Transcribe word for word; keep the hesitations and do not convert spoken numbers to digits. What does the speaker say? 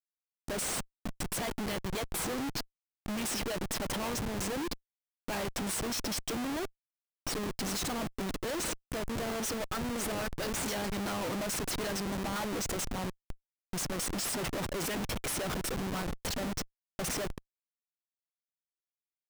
dass die Zeiten, in der wir jetzt sind, mäßig über die zweitausender sind, weil dieses richtig Dumme, so dieses Standardbild ist, der wieder so angesagt ist, ja genau, und das jetzt wieder so normal ist, dass man, das weiß ich, zum Beispiel auch Ozempic ist ja auch jetzt irgendwann mal Trend, dass ja